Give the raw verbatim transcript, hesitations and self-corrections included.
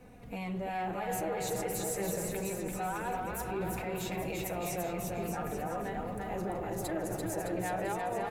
And uh, like I said, it's just it's a sense of community vibe, it's beautification, it's also economic development as well as tourism. So, you know, it all